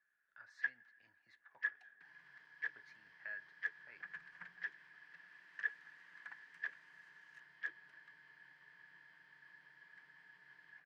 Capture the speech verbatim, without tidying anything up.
a cent in his pocket, but he had faith.